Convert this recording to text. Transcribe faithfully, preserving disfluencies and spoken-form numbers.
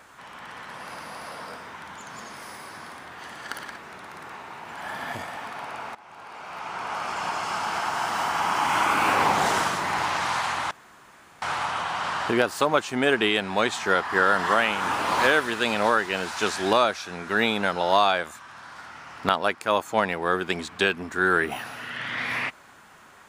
We've got so much humidity and moisture up here and rain. Everything in Oregon is just lush and green and alive. Not like California where everything's dead and dreary.